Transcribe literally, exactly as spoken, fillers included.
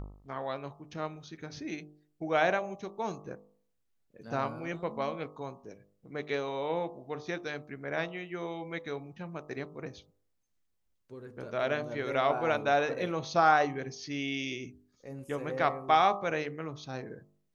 no, no escuchaba música así. Jugaba era mucho Counter. Estaba ah. muy empapado en el Counter. Me quedó, por cierto, en el primer año yo me quedó muchas materias por eso. Por esta, estaba por enfiebrado por andar por en los cyber, sí. Yo serio? me escapaba para irme a los cyber.